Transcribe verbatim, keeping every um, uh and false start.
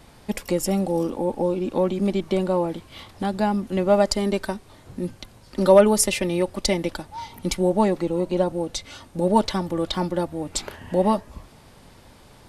tugeze ngo olimiridde nga wali nagamba ne babatendeka nga waliwo session ey'okutendeka nti bw'oba oyogera oyogera bw'oti bw'oba otambula otambula bw'oti bw'oba